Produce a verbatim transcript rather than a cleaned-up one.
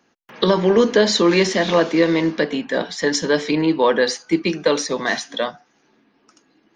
La voluta solia ser relativament petita, sense definir vores, típic del seu mestre.